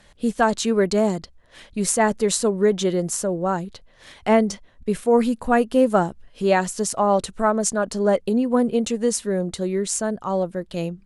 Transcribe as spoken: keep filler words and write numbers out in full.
He thought you were dead. You sat there so rigid and so white. And, before he quite gave up, he asked us all to promise not to let anyone enter this room till your son Oliver came.